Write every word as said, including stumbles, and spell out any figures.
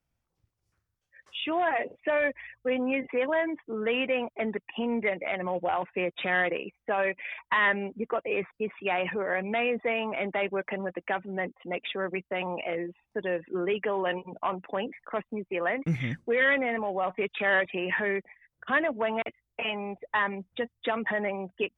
Sure. So we're New Zealand's leading independent animal welfare charity. So um, you've got the S P C A, who are amazing, and they work in with the government to make sure everything is sort of legal and on point across New Zealand. Mm-hmm. We're an animal welfare charity who kind of wing it and um, just jump in and get